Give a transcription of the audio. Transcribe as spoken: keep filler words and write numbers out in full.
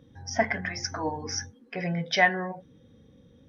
secondary schools, giving a general